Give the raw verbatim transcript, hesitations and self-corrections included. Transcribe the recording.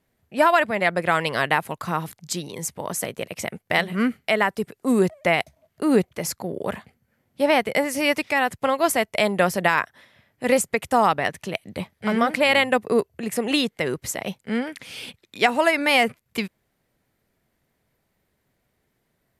Jag har varit på en del begravningar där folk har haft jeans på sig till exempel. Mm. Eller typ ute, uteskor. Jag vet alltså jag tycker att på något sätt ändå sådär respektabelt klädd. Mm. Att man klär ändå upp, liksom lite upp sig. Mm. Jag håller ju med till